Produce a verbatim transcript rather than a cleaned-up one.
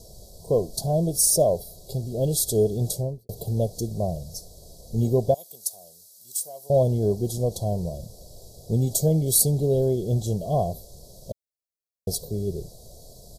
Quote, time itself can be understood in terms of connected lines. When you go back in time, you travel on your original timeline. When you turn your singularity engine off, a is created.